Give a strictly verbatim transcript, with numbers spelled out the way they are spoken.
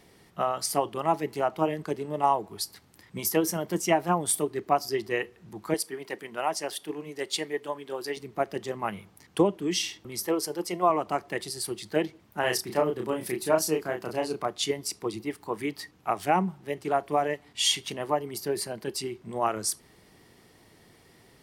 s-au donat ventilatoare încă din luna august. Ministerul Sănătății avea un stoc de patruzeci de bucăți primite prin donații la sfârșitul lunii decembrie două mii douăzeci din partea Germaniei. Totuși, Ministerul Sănătății nu a luat acte aceste solicitări ale Spitalului de Boli Infecțioase care tratează pacienți pozitivi COVID. Aveam ventilatoare și cineva din Ministerul Sănătății nu a răspuns.